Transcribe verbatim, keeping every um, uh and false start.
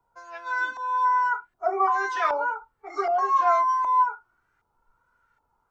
I'm gonna choke. I'm gonna choke.